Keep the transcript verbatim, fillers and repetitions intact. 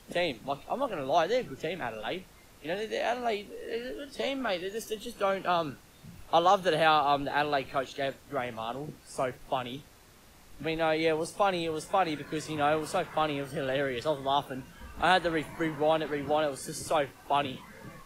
team. Like, I'm not going to lie, they're a good team, Adelaide. You know, they're Adelaide, they're a good team, mate. They just, they just don't, um... I love that how um the Adelaide coach gave Graham Arnold. So funny. I mean, uh, yeah, it was funny. It was funny because, you know, it was so funny. It was hilarious. I was laughing. I had to re rewind it, rewind it. It was just so funny.